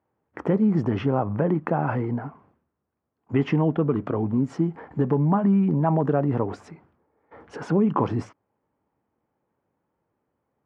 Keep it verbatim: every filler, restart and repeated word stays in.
kterých zde žila veliká hejna. Většinou to byli proudníci nebo malí namodralí hrouzci. Se svojí kořistí